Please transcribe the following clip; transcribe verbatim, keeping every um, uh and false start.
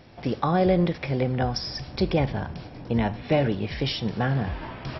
the island of Kalymnos together in a very efficient manner.